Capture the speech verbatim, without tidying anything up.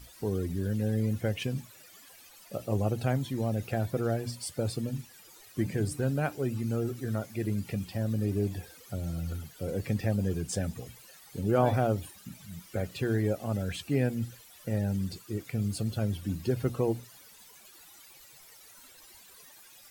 for a urinary infection, a lot of times you want a catheterized specimen, because then that way you know that you're not getting contaminated, uh, a contaminated sample. And we all right. have bacteria on our skin, and it can sometimes be difficult